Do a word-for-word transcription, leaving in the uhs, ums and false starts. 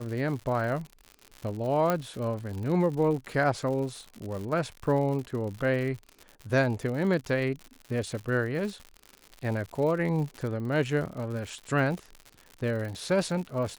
of the empire, the lords of innumerable castles were less prone to obey than to imitate their superiors, and according to the measure of their strength, their incessant